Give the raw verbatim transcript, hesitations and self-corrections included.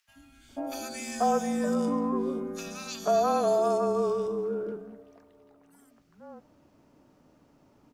of you. Oh.